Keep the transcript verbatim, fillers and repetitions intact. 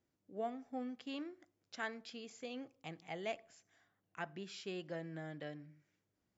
Wong Hung Khim Chan Chee Seng and Alex Abisheganaden